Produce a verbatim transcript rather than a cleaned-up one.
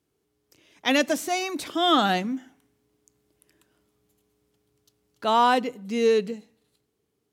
And at the same time, God did